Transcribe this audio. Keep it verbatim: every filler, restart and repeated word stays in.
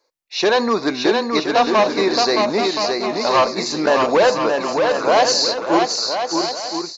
Kra n udellel yeṭṭafar tirza-inek ɣer izem n lwab ɣas ur